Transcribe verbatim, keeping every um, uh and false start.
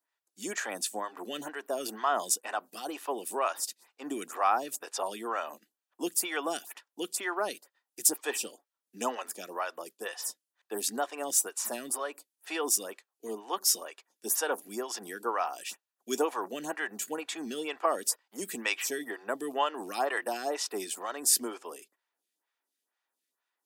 You transformed one hundred thousand miles and a body full of rust into a drive that's all your own. Look to your left. Look to your right. It's official. No one's got a ride like this. There's nothing else that sounds like, feels like, or looks like the set of wheels in your garage. With over one hundred twenty-two million parts, you can make sure your number one ride or die stays running smoothly.